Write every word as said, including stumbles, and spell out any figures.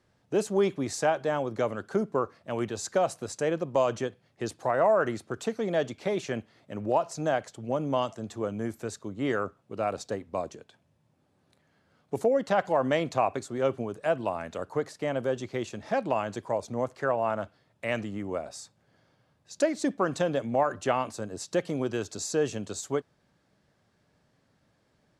This week, we sat down with Governor Cooper and we discussed the state of the budget, his priorities, particularly in education, and what's next one month into a new fiscal year without a state budget. Before we tackle our main topics, we open with Edlines, our quick scan of education headlines across North Carolina and the U S State Superintendent Mark Johnson is sticking with his decision to switch